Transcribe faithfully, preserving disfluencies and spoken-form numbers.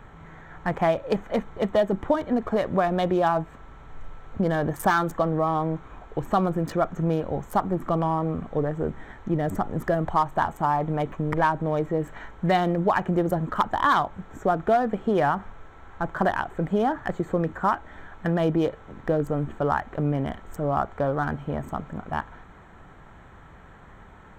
Okay, if, if, if there's a point in the clip where maybe I've, you know, the sound's gone wrong, or someone's interrupted me, or something's gone on, or there's a, you know, something's going past outside making loud noises, then what I can do is I can cut that out. So I'd go over here, I'd cut it out from here, as you saw me cut, and maybe it goes on for like a minute, so I'd go around here, something like that.